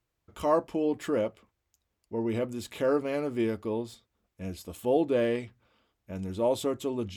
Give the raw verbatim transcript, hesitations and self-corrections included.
a carpool trip where we have this caravan of vehicles, and it's the full day, and there's all sorts of log-